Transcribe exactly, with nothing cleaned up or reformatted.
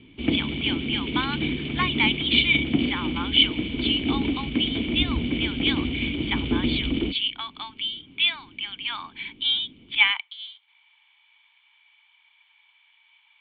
九六六八，赖来的是小老鼠 G O O D 六六六，小老鼠 G O O D 六六六，一加一。